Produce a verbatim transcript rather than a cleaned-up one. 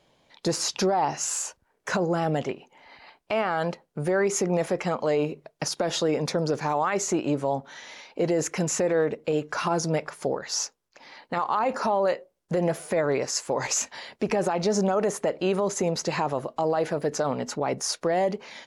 distress, calamity. And very significantly, especially in terms of how I see evil, it is considered a cosmic force. Now, I call it the nefarious force because I just noticed that evil seems to have a, a life of its own. It's widespread.